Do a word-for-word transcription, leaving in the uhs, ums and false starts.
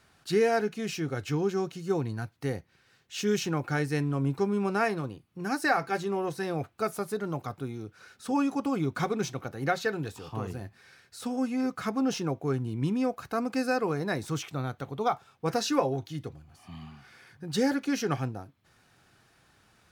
ジェイアール 九州が上場企業になって収支の改善の見込みもないのに、なぜ赤字の路線を復活させるのかという、そういうことを言う株主の方いらっしゃるんですよ、当然、はい、そういう株主の声に耳を傾けざるを得ない組織となったことが私は大きいと思います、うん、ジェイアール 九州の判断、